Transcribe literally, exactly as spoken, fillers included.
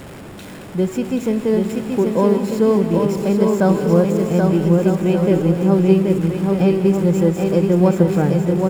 The city centre could also be expanded southwards and be integrated with housing and businesses at the waterfront.